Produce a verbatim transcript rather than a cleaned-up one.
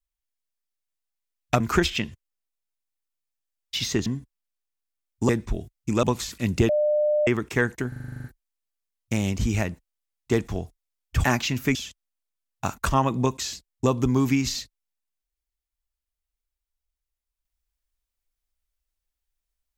I'm Christian. She says, Deadpool. He loves books and Deadpool favorite character. And he had Deadpool action figures, uh, comic books, loved the movies.